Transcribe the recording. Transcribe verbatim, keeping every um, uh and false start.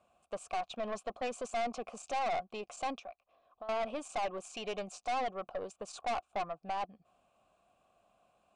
The Scotchman was the place assigned to Costello, the eccentric, while at his side was seated in stolid repose the squat form of Madden.